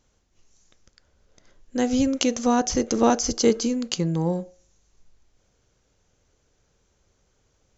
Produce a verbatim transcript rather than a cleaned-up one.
новинки двадцать двадцать один кино